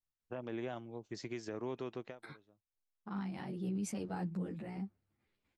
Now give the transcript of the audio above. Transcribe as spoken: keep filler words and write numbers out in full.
पैसा मिल गया हमको, किसी की जरूरत हो तो क्या भरोसा। हाँ यार, ये भी सही बात बोल रहा है।